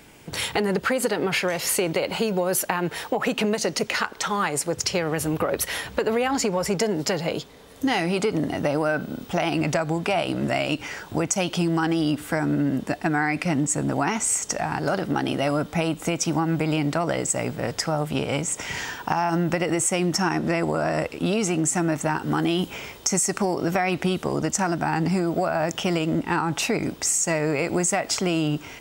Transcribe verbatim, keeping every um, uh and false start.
And then the President Musharraf said that he was, um, well, he committed to cut ties with terrorism groups. But the reality was he didn't, did he? No, he didn't. They were playing a double game. They were taking money from the Americans and the West, uh, a lot of money. They were paid thirty-one billion dollars over twelve years. Um, but at the same time, they were using some of that money to support the very people, the Taliban, who were killing our troops. So it was actually